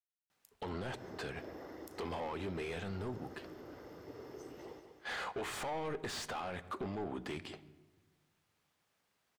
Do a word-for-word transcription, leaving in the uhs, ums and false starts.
Och nötter, de har ju mer än nog. Och far är stark och modig.